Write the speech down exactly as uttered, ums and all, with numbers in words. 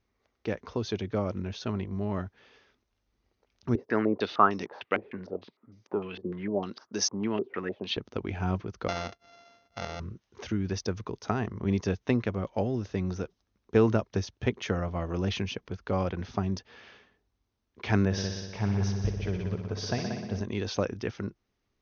get closer to God, and there's so many more, we still need to find expressions of those nuance, this nuanced relationship that we have with God um, through this difficult time. We need to think about all the things that build up this picture of our relationship with God and find, can this can this picture look the same? Does it need a slightly different